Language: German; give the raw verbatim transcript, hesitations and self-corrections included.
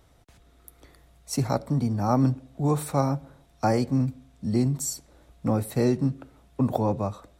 Sie hatten die Namen Urfahr, Aigen, Linz, Neufelden und Rohrbach.